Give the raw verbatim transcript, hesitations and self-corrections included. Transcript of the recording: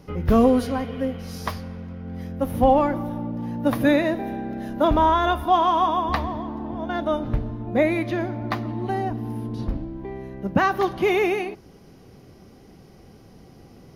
It goes like this: the fourth, the fifth, the minor fall, and the major lift. The baffled king